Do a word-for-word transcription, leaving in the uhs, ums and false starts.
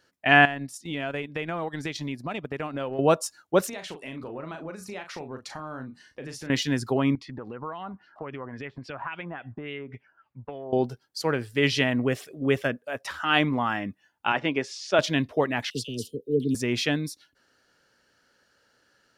And, you know, they, they know an organization needs money, but they don't know, well, what's, what's the actual end goal? What am I, what is the actual return that this donation is going to deliver on for the organization? So having that big, bold sort of vision with, with a, a timeline, I think is such an important exercise for organizations.